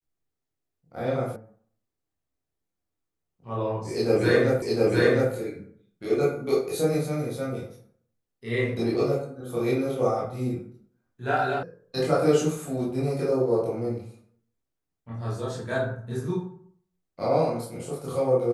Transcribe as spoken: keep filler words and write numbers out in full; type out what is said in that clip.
ايوه. ايه خلاص ده زي بيقول لك، ايه الف- ده زي بيقول الف- لك بيقول لك ب... ثانية ثانية ثانية. ده ايه. بيقول لك ان الفضائيين نزلوا على عابدين. لا لا، اطلع كده شوف والدنيا كده وبطمني. ما تهزرش بجد، نزلوا. اه انا سم- شفت خبر